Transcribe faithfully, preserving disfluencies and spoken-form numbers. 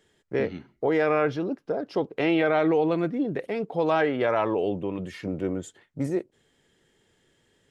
Ve hı hı. o yararcılık da çok en yararlı olanı değil de en kolay yararlı olduğunu düşündüğümüz, bizi